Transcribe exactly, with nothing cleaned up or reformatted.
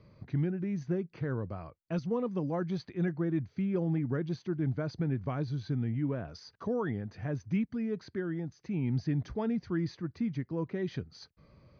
communities they care about. As one of the largest integrated fee-only registered investment advisors in the U S, Corient has deeply experienced teams in twenty-three strategic locations.